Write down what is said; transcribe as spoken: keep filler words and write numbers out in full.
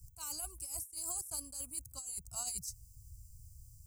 Column के सेहो संदर्भित करैत अछि।